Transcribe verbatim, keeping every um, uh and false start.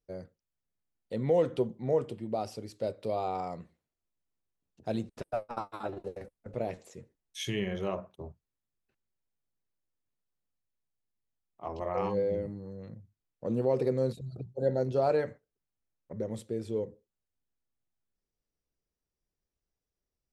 eh, è molto, molto più basso rispetto a- all'Italia, come prezzi. Sì, esatto. Avranno. Ehm, ogni volta che noi siamo andati fuori a mangiare abbiamo speso